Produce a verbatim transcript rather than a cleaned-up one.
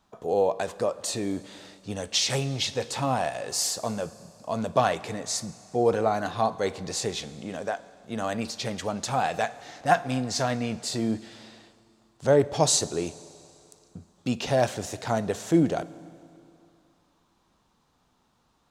or I've got to, you know, change the tires on the on the bike, and it's borderline a heartbreaking decision. You know that you know I need to change one tire. That that means I need to very possibly be careful of the kind of food I